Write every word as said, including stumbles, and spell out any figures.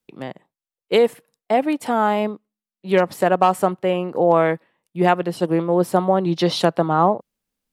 If every time you're upset about something or you have a disagreement with someone, you just shut them out,